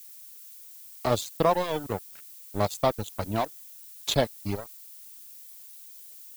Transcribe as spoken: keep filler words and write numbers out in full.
Es troba a Europa: l'estat espanyol, Txèquia.